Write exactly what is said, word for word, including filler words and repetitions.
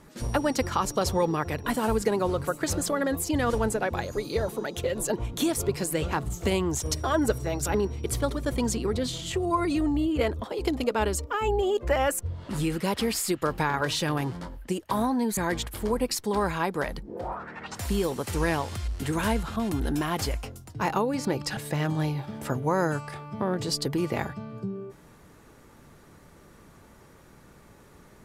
I went to Cost Plus World Market. I thought I was going to go look for Christmas ornaments, you know, the ones that I buy every year for my kids, and gifts because they have things, tons of things. I mean, it's filled with the things that you were just sure you need, and all you can think about is, I need this. You've got your superpower showing. The all-new charged Ford Explorer Hybrid. Feel the thrill. Drive home the magic. I always make time for family, for work, or just to be there.